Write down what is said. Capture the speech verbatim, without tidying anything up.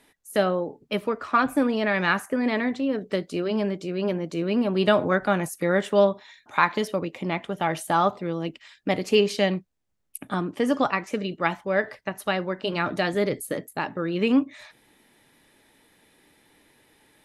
So if we're constantly in our masculine energy of the doing and the doing and the doing, and we don't work on a spiritual practice where we connect with ourselves through like meditation, um, physical activity, breath work, that's why working out does it. It's, it's that breathing.